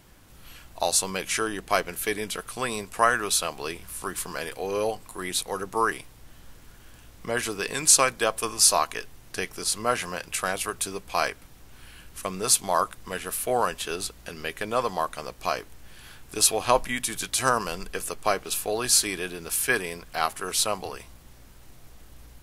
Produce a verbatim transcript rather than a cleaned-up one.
Also, make sure your pipe and fittings are clean prior to assembly, free from any oil, grease, or debris. Measure the inside depth of the socket. Take this measurement and transfer it to the pipe. From this mark, measure four inches and make another mark on the pipe. This will help you to determine if the pipe is fully seated in the fitting after assembly.